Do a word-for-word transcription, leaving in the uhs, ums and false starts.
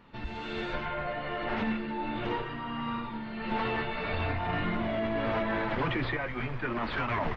Noticiário Internacional.